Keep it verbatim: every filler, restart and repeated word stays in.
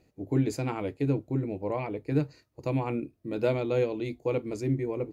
وكل سنة على كده وكل مباراة على كده، فطبعا ما ده لا يليق ولا بمازيمبي ولا